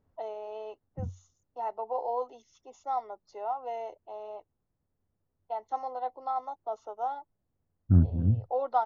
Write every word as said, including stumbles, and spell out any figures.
Eee, kız yani baba oğul ilişkisini anlatıyor ve eee, yani tam olarak bunu anlatmasa da Hı hı. eee, oradan